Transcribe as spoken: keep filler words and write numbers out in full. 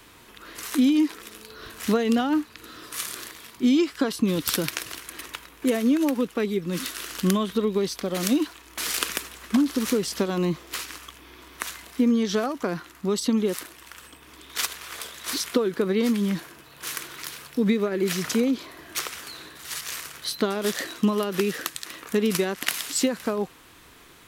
И война и их коснется. И они могут погибнуть. Но с другой стороны, ну, с другой стороны, им не жалко восемь лет. Столько времени убивали детей, старых, молодых, ребят, всех, кого